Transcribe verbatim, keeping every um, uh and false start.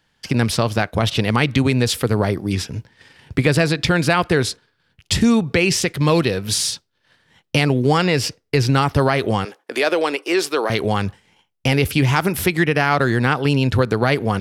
asking themselves that question. Am I doing this for the right reason? Because as it turns out, there's two basic motives, and one is is not the right one. The other one is the right one. And if you haven't figured it out or you're not leaning toward the right one,